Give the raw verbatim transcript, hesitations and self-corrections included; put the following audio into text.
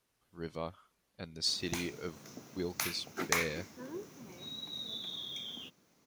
River and the city of Wilkes-Barre.